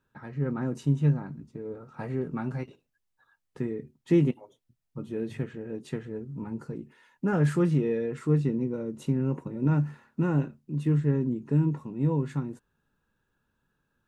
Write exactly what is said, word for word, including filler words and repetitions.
还是蛮有亲切感的，就还是蛮开心。对，这一点我觉得确实确实蛮可以。那说起说起那个亲人和朋友，那那就是你跟朋友上一次。